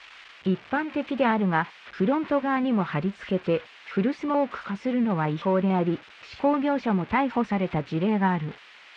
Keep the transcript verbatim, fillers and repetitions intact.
一般的であるが、フロント側にも貼り付けて、フルスモーク化するのは違法であり、施工業者も逮捕された事例がある。